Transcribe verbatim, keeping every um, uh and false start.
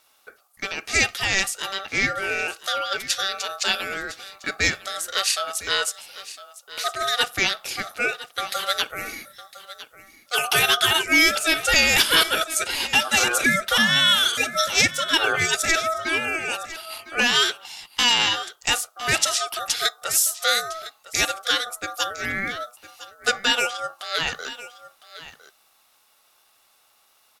And it can pass in an era of change in general, and then these issues as people need a fan keeper and getting it right. I'm gonna get ribs and tails, and they too close, and it's gonna reach his food, right? And as much as you can take the sting out of getting things right, the better you'll be.